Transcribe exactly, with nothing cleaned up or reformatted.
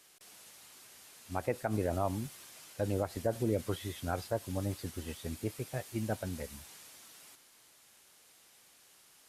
Amb aquest canvi de nom, la universitat volia posicionar-se com una institució científica independent.